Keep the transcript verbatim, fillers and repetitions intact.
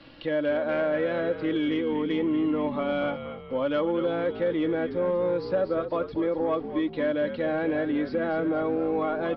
لآيات لأولي النهى ولولا كلمة سبقت من ربك لكان لزاما وأجلا.